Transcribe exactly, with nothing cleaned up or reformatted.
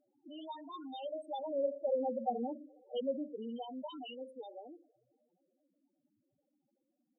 three lambda minus eleven is என்னது பாருங்க என்னது three lambda minus eleven